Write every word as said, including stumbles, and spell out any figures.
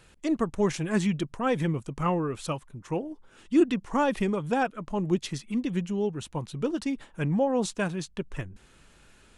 In proportion as you deprive him of the power of self-control, you deprive him of that upon which his individual responsibility and moral status depend.